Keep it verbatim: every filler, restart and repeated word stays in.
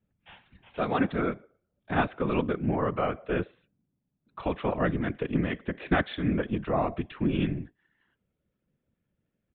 So I wanted to ask a little bit more about this cultural argument that you make, the connection that you draw between